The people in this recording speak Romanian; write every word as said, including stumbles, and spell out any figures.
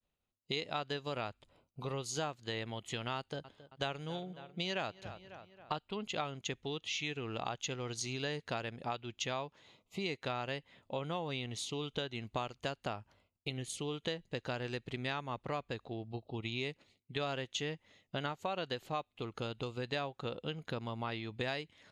E adevărat, grozav de emoționată, dar nu mirată. Atunci a început șirul acelor zile care îmi aduceau fiecare o nouă insultă din partea ta, insulte pe care le primeam aproape cu bucurie, deoarece, în afară de faptul că dovedeau că încă mă mai iubeai,